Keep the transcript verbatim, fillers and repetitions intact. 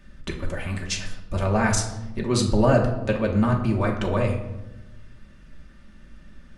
do with her handkerchief, but alas, it was blood that would not be wiped away.